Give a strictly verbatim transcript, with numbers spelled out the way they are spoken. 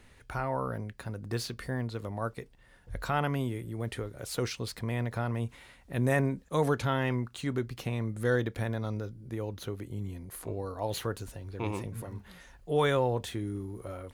power and kind of the disappearance of a market economy. You, you went to a, a socialist command economy. And then over time, Cuba became very dependent on the, the old Soviet Union for all sorts of things, everything mm-hmm. from oil to uh,